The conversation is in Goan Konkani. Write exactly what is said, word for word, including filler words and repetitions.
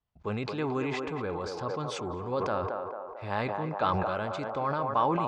कंपनींतले वरिश्ठ वेवस्थापन सोडून वता हें आयकून कामगारांचीं तोंडां बावलीं.